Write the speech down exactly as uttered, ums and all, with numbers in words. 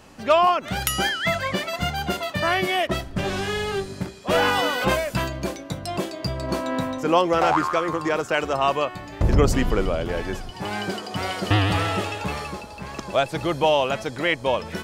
It's gone. Bring it. Oh, it's a long run up. He's coming from the other side of the harbour. He's going to sleep for a little while. Yeah, just. Well, that's a good ball. That's a great ball.